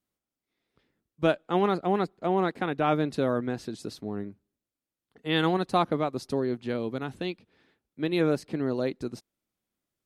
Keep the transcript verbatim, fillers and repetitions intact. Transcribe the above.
But I want to I want to I want to kind of dive into our message this morning. And I want to talk about the story of Job, and I think many of us can relate to the